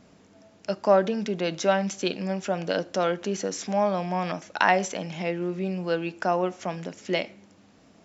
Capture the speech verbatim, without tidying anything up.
according to the joint statement from the authorities a small amount of ice and heroin were recovered from the flat